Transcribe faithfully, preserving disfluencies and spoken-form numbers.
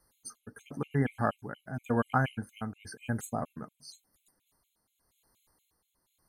for cutlery and hardware, and there were iron foundries and flour mills.